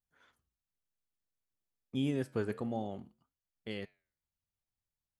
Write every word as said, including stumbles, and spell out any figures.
Y después de como eh,